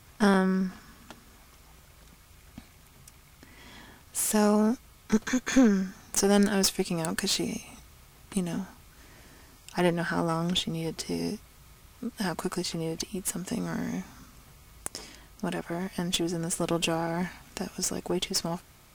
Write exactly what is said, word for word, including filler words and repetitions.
Um, so, so then I was freaking out because she, you know, I didn't know how long she needed to, how quickly she needed to eat something or whatever, and she was in this little jar that was like way too small